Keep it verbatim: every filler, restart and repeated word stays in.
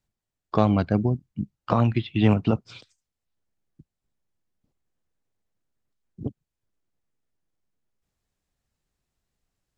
काम आता है बहुत, काम की चीजें मतलब।